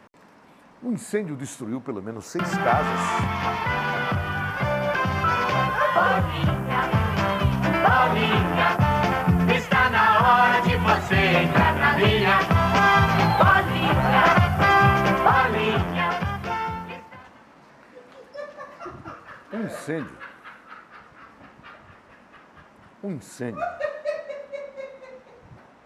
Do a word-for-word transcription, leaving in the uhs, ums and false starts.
Um incêndio destruiu pelo menos seis casas. Bolinha, bolinha, está na hora de você entrar na linha. Bolinha, bolinha. Um incêndio. Um incêndio.